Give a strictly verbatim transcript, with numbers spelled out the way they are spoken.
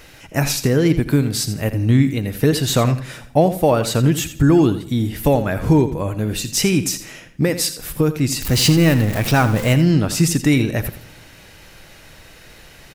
er stadig i begyndelsen af den nye N F L-sæson og får altså nyt blod i form af håb og nervøsitet, mens frygteligt fascinerende er klar med anden og sidste del af